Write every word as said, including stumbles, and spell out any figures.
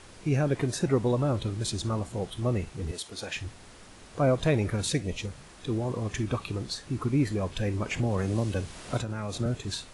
He had a considerable amount of Missus Malithorpe's money in his possession. By obtaining her signature to one or two documents he could easily obtain much more in London at an hour's notice.